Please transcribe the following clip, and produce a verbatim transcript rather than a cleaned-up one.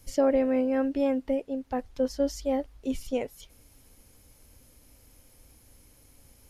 Sobre medio ambiente, impacto social y ciencia.